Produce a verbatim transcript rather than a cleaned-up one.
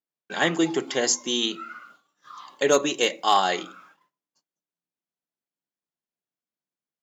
I'm going to test the Adobe A I